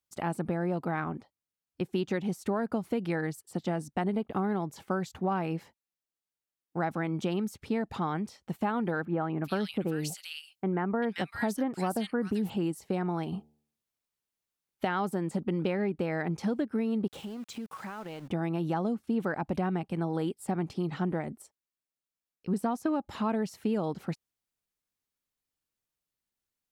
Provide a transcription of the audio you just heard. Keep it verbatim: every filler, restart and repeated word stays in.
as a burial ground. It featured historical figures such as Benedict Arnold's first wife, Reverend James Pierpont, the founder of Yale University, Yale University. and members, members of President, of President Rutherford, Rutherford B. Hayes' family. Thousands had been buried there until the green became too crowded during a yellow fever epidemic in the late seventeen hundreds. It was also a potter's field for